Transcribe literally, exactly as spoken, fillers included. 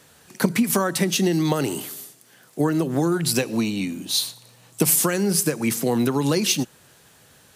compete for our attention in money or in the words that we use, the friends that we form, the relationship.